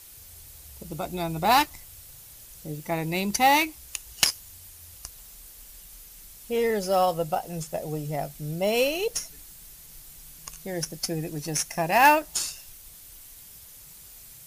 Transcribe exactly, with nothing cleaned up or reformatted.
Put the button on the back. We've got a name tag. Here's all the buttons that we have made. Here's the two that we just cut out.